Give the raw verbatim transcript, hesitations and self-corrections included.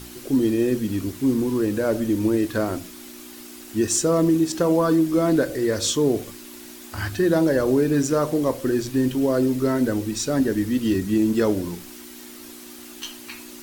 kkumi n'ebiri lukumi mu lwenda abiri mu etaano ye Ssaabaminisita wa Uganda eyasooka ate era nga yaweerezaako nga Pulezidenti wa Uganda mu bisanja bibiri eby'enjawulo.